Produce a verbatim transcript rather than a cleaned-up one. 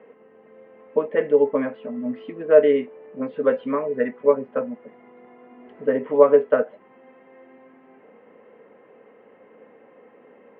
hôtel de reconversion. Donc si vous allez dans ce bâtiment, vous allez pouvoir rester en fait. Vous allez pouvoir rester